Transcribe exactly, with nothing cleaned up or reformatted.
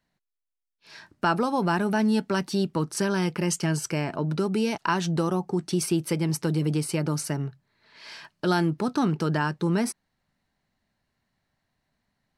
Pavlovo varovanie platí po celé kresťanské obdobie až do roku tisícsedemstodeväťdesiatosem. Len po tomto dátume